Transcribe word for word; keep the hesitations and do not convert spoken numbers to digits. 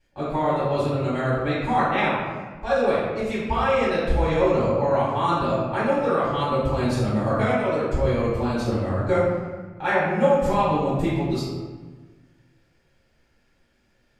a car that wasn't an American-made car. Now, by the way, if you buy in a Toyota or a Honda, I know there are Honda plants in America, I know there are Toyota plants in America. I have no problem with people just